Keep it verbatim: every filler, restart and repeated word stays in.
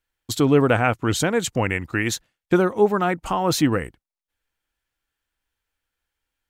delivered a half percentage point increase to their overnight policy rate.